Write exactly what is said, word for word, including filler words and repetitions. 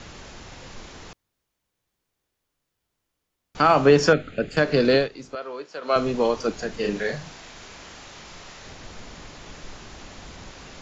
हाँ बेशक अच्छा खेले इस बार, रोहित शर्मा भी बहुत अच्छा खेल रहे हैं।